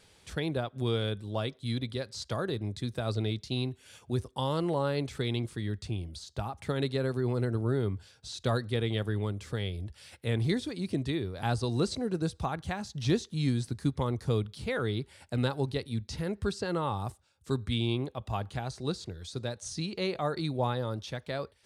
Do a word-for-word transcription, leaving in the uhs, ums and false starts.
Trained Up would like you to get started in two thousand eighteen with online training for your team. Stop trying to get everyone in a room. Start getting everyone trained. And here's what you can do. As a listener to this podcast, just use the coupon code CARRY, and that will get you ten percent off for being a podcast listener. So that's C A R E Y on checkout.